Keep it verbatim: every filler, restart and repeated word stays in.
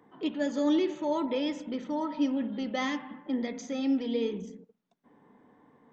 It was only four days before he would be back in that same village.